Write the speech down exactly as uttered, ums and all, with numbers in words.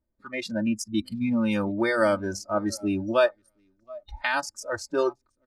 information that needs to be communally aware of is obviously what tasks are still